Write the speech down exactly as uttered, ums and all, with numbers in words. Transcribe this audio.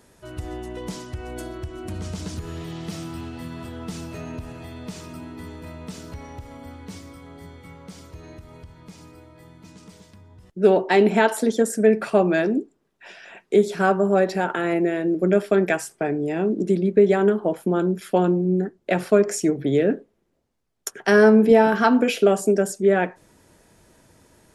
So, ein herzliches Willkommen. Ich habe heute einen wundervollen Gast bei mir, die liebe Jana Hoffmann von Erfolgsjuwel. Ähm, wir haben beschlossen, dass wir